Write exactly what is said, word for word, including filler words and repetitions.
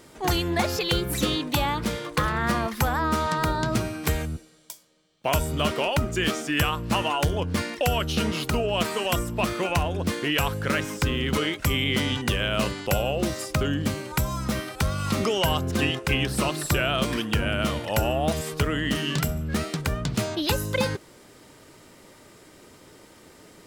Мы нашли тебя, овал. Познакомьтесь, я овал. Очень жду от вас похвал. Я красивый и не толстый, гладкий и совсем не острый.